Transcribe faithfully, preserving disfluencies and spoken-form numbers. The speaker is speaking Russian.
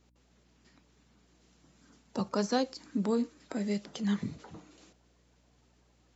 показать бой поветкина